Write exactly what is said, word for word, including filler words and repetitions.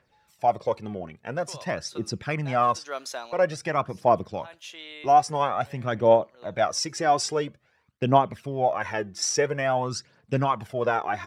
five o'clock in the morning. And that's cool. a test. So it's a pain in the ass, the but I just get up at five o'clock. Last night, I think I got about six hours sleep. The night before, I had seven hours. The night before that, I